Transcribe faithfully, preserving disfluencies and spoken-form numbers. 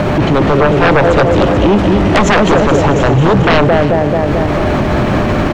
Itt mondtad a felvett cetét, ezerkilencszázhetvenhétben